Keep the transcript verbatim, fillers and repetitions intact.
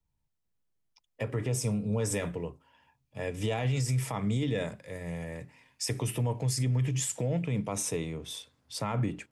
É porque, assim, um, um exemplo, é, viagens em família, é, você costuma conseguir muito desconto em passeios, sabe?